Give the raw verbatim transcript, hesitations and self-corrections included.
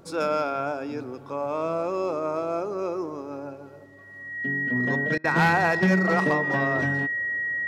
يلقى رب العالي الرحمن